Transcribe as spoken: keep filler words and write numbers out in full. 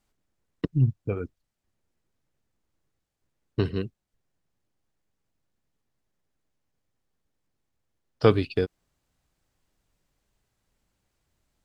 Evet. Hı hı. Tabii ki.